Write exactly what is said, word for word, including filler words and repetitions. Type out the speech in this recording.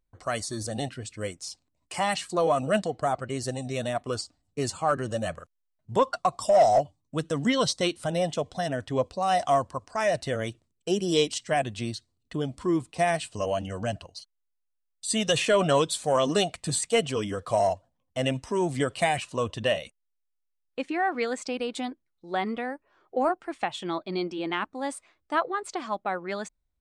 prices and interest rates. Cash flow on rental properties in Indianapolis is harder than ever. Book a call with the Real Estate Financial Planner to apply our proprietary eighty-eight strategies to improve cash flow on your rentals. See the show notes for a link to schedule your call and improve your cash flow today. If you're a real estate agent, lender, or professional in Indianapolis that wants to help our real estate